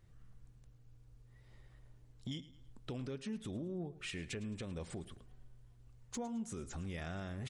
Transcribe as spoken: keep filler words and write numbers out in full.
一，懂得知足是真正的富足。庄子曾言：